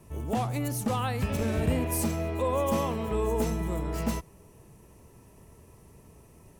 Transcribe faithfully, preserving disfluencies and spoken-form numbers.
What is right, but it's all over.